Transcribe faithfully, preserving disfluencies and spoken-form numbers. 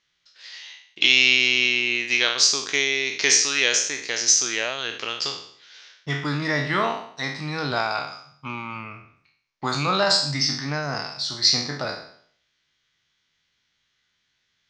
Y digamos tú, ¿qué, qué estudiaste? ¿Qué has estudiado de pronto? Eh, pues mira, yo he tenido la, mm, pues no la s- disciplina suficiente para